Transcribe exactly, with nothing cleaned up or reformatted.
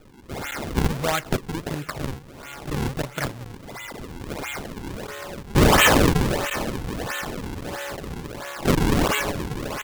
what we can call the brain.